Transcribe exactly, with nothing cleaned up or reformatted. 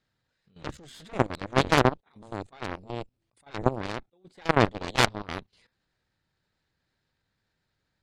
是是这样的，就是大部分发展中发展中国家都加入这个亚投行。